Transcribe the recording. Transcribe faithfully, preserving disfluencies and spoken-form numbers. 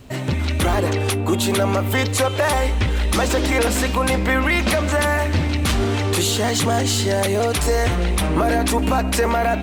Prada, Gucci na mavitu bei, maisha kila siku ni pirika mzee. Tushash maisha yote, mara tupate mara